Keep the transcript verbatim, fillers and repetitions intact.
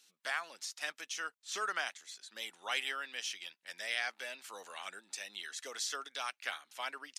balanced temperature. Serta mattresses, made right here in Michigan, and they have been for over one hundred ten years. Go to Serta dot com. Find a retail